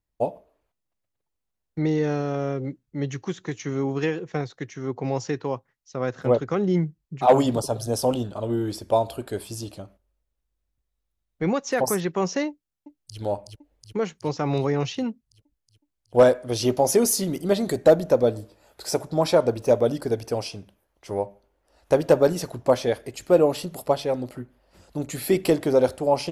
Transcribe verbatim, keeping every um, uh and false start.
Oh. Mais, euh, mais du coup, ce que tu veux ouvrir, enfin, ce que tu veux commencer, toi, ça va être un Ouais. truc en ligne, du Ah coup. oui, moi c'est un business en ligne. Ah oui, oui, oui, c'est pas un truc euh, physique, hein. Mais moi, tu sais Je à quoi pense, j'ai pensé? dis-moi. Moi, je pense à m'envoyer en Chine. Ouais, bah, j'y ai pensé aussi, mais imagine que t'habites à Bali. Parce que ça coûte moins cher d'habiter à Bali que d'habiter en Chine. Tu vois. T'habites à Bali, ça coûte pas cher. Et tu peux aller en Chine pour pas cher non plus. Donc tu fais quelques allers-retours en Chine